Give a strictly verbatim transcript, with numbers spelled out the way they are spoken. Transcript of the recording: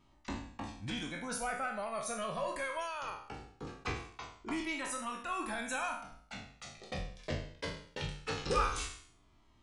呢度嘅 Boost WiFi 網絡信號好強喎，呢邊嘅信號都強咗。哇！